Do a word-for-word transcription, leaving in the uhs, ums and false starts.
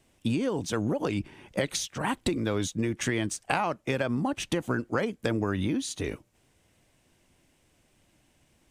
yields are really extracting those nutrients out at a much different rate than we're used to.